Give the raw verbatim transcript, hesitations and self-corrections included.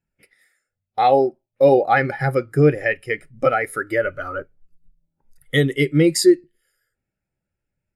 I'll, oh, I have a good head kick, but I forget about it. And it makes it